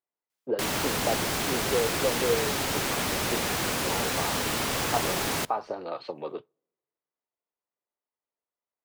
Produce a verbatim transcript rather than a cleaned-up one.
人性在面对面对不同的事情的时候吧，他们发生了什么的